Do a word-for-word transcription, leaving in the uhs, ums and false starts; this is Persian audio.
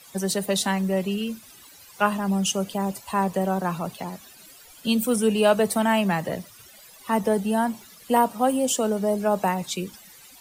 آموزش فشنگداری، قهرمان شوکت پرده را رها کرد. این فضولیا به تو نیامده. حدادیان لبهای شلوول را برچید.